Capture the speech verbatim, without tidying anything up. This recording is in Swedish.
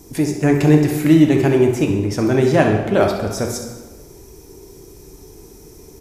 Den kan inte fly, den kan ingenting. Liksom. Den är hjälplös på ett sätt.